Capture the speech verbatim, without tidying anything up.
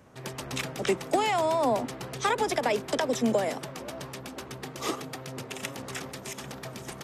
아, 내 거예요. 할아버지가 나 이쁘다고 준 거예요.